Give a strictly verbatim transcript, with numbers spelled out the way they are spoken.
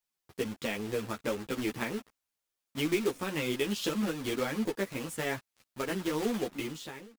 tình trạng ngừng hoạt động trong nhiều tháng. Diễn biến đột phá này đến sớm hơn dự đoán của các hãng xe và đánh dấu một điểm sáng